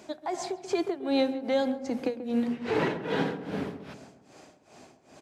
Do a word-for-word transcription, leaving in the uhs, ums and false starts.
asphyxié tellement il y avait d'air dans cette cabine.